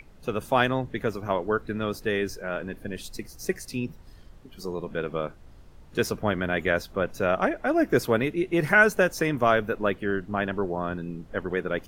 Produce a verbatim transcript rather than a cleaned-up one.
to the final because of how it worked in those days, uh, and it finished sixteenth, which was a little bit of a disappointment, I guess. But uh, I, I like this one. It, it it has that same vibe that like your My Number One and Every Way That I